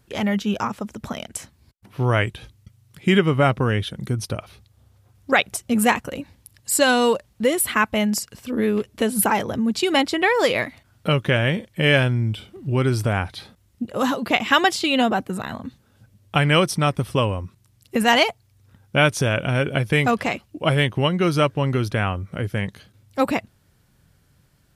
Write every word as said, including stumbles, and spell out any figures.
energy off of the plant. Right. Heat of evaporation. Good stuff. Right. Exactly. So this happens through the xylem, which you mentioned earlier. Okay. And what is that? Okay. How much do you know about the xylem? I know it's not the phloem. Is that it? That's it. I, I think. Okay. I think one goes up, one goes down, I think. Okay.